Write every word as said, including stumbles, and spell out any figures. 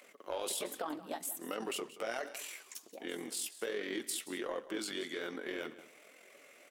Awesome. It's gone, yes. Members are back yes. in spades. We are busy again, and